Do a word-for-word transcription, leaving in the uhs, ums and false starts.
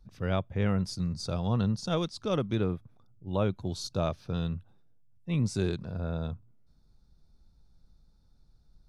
for our parents and so on. And so it's got a bit of local stuff and things that uh,